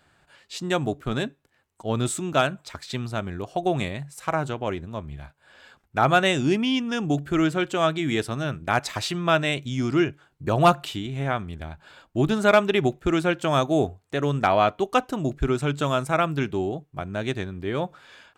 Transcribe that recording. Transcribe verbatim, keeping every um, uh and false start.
신년 목표는 어느 순간 작심삼일로 허공에 사라져버리는 겁니다. 나만의 의미 있는 목표를 설정하기 위해서는 나 자신만의 이유를 명확히 해야 합니다. 모든 사람들이 목표를 설정하고 때론 나와 똑같은 목표를 설정한 사람들도 만나게 되는데요.